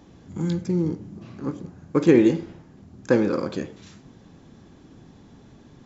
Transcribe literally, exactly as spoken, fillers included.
I think okay okay already time is up okay